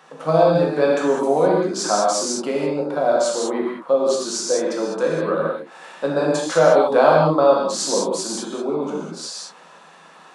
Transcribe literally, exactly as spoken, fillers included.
The plan had been to avoid this house and gain the pass where we proposed to stay till daybreak, and then to travel down the mountain slopes into the wilderness.